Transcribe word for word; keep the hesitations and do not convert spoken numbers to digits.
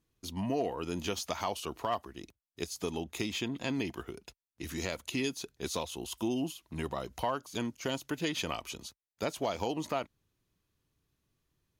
is more than just the house or property. It's the location and neighborhood. If you have kids, it's also schools, nearby parks, and transportation options. That's why Homes dot